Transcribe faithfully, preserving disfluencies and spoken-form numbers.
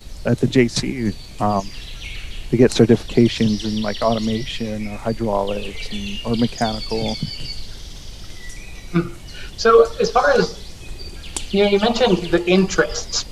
at the J C um, to get certifications in like automation or hydraulics and, or mechanical. So as far as, you know, you mentioned the interests.